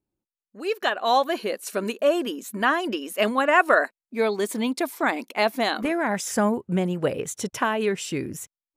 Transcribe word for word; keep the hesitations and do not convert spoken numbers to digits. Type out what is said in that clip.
We've got all the hits from the eighties, nineties, and whatever. You're listening to Frank F M. There are so many ways to tie your shoes.